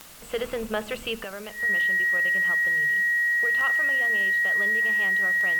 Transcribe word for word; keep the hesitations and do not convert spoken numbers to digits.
Citizens must receive government permission before they can help the needy. We're taught from a young age that lending a hand to our friends